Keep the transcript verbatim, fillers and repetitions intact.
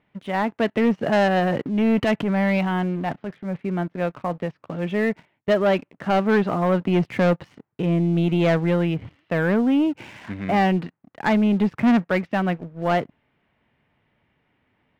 Jack, but there's a new documentary on Netflix from a few months ago called Disclosure that like covers all of these tropes in media really thoroughly. Mm-hmm. And I mean, just kind of breaks down like what